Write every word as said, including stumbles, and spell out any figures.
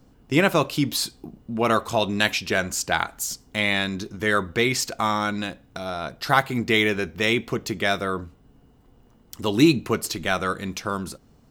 The N F L keeps what are called next-gen stats, and they're based on uh, tracking data that they put together, the league puts together in terms